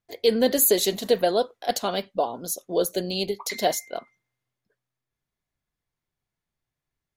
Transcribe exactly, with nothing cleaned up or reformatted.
in the decision to develop atomic bombs was the need to test them.